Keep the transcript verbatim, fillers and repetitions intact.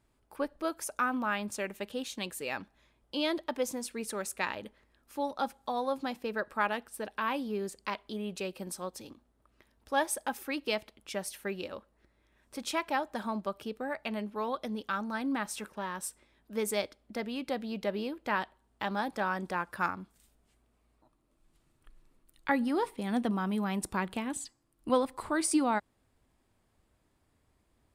QuickBooks Online Certification Exam, and a business resource guide full of all of my favorite products that I use at E D J Consulting, plus a free gift just for you. To check out the Home Bookkeeper and enroll in the online masterclass, visit w w w dot emma dawn dot com. Are you a fan of the Mommy Wines podcast? Well, of course you are.